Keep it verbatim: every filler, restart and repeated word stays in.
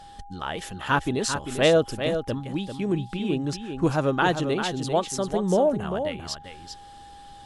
life and happiness, happiness or fail to fail get them, to get we them, human we beings human who have imaginations want something more nowadays. nowadays.